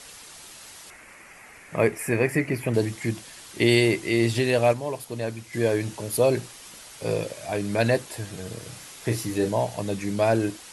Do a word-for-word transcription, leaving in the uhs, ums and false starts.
Ouais, c'est vrai que c'est une question d'habitude. Et, et généralement, lorsqu'on est habitué à une console, euh, à une manette euh, précisément, on a du mal